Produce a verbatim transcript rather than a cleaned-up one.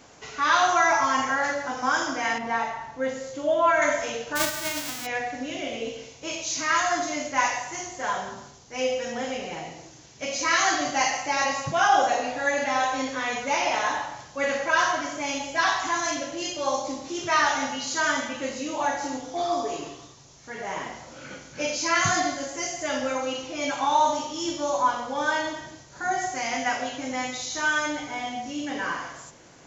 power on earth among them that restores a person and their community, it challenges that system they've been living in. It challenges that status quo that we heard about in Isaiah, where the prophet is saying, stop telling the people to keep out and be shunned because you are too holy for them. It challenges a system where we pin all the evil on one person that we can then shun and demonize.